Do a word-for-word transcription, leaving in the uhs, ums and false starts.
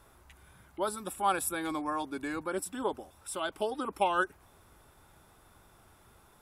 Wasn't the funnest thing in the world to do, but it's doable. So I pulled it apart.